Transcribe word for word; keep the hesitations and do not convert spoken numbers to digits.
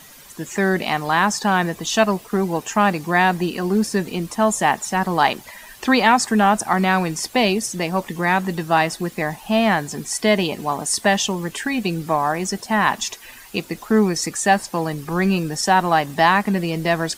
It's the third and last time that the shuttle crew will try to grab the elusive Intelsat satellite. Three astronauts are now in space. They hope to grab the device with their hands and steady it while a special retrieving bar is attached. If the crew is successful in bringing the satellite back into the Endeavour's